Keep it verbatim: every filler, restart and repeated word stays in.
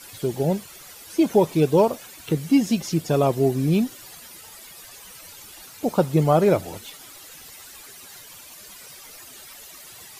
seconde. six fois كيدور كديزيكسيتا لا بوبين وكديماري لا فواتير.